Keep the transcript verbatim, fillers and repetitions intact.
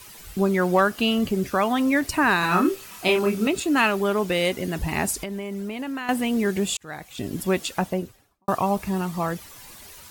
when you're working, controlling your time. And we've mentioned that a little bit in the past. And then minimizing your distractions, which I think are all kind of hard